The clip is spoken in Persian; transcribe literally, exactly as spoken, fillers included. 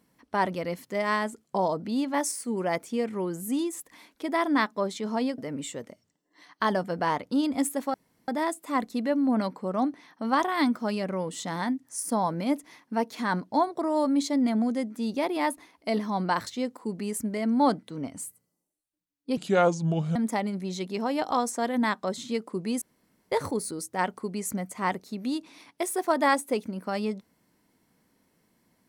برگرفته از آبی و صورتی روزی است که در نقاشی‌های دیده می‌شده. علاوه بر این استفاده از ترکیب مونوکروم و رنگ‌های روشن، صامت و کم عمق رو میشه نمود دیگری از الهام بخشی کوبیسم به مد دونست. یکی از مهمترین ویژگی‌های آثار نقاشی کوبیسم به خصوص در کوبیسم ترکیبی استفاده از تکنیک‌های